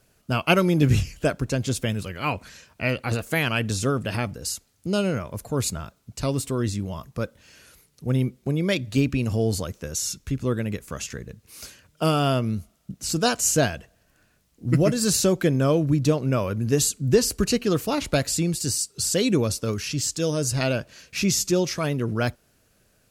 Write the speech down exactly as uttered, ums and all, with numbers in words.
Now, I don't mean to be that pretentious fan who's like, oh, as a fan, I deserve to have this. No, no, no, of course not. Tell the stories you want. But when you when you make gaping holes like this, people are going to get frustrated. Um, so that said, what does Ahsoka know? We don't know. I mean, this this particular flashback seems to say to us, though, she still has had a she's still trying to wreck